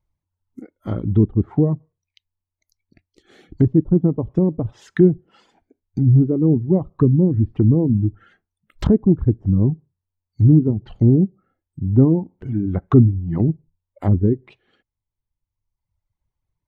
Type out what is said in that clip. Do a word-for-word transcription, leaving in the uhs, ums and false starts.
euh, d'autres fois. Mais c'est très important parce que nous allons voir comment, justement, nous, très concrètement, nous entrons dans la communion avec